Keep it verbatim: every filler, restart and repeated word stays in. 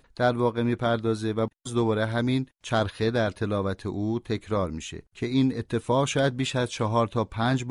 در واقع میپردازه و دوباره همین چرخه در تلاوت او تکرار میشه که این اتفاق شاید بیش از چهار تا پنج